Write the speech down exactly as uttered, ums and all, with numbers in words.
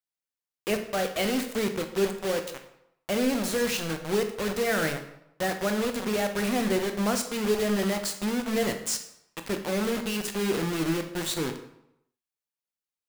If by any freak of good fortune, any exertion of wit or daring, that one were to be apprehended, it must be within the next few minutes. It could only be through immediate pursuit.